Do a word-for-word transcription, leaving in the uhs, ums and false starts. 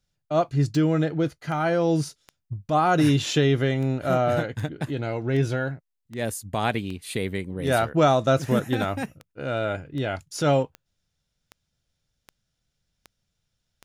Up, he's doing it with Kyle's body shaving, uh, you know, razor. Yes, body shaving razor. Yeah, well, that's what, you know, uh, yeah. So